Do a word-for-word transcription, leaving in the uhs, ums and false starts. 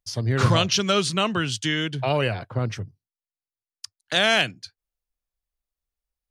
So I'm here to crunching help. Those numbers, dude. Oh yeah, crunch them. And